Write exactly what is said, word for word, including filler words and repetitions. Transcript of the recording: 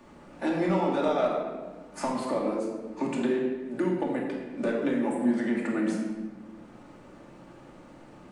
And we know there are some scholars who today do permit that playing of music instruments